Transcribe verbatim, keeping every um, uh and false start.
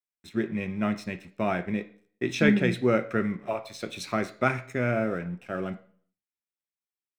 was written in nineteen eighty-five, and it, it showcased mm. work from artists such as Heise Bacher and Caroline